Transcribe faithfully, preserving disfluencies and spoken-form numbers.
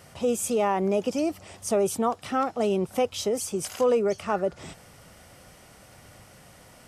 P C R negative, so he's not currently infectious. He's fully recovered.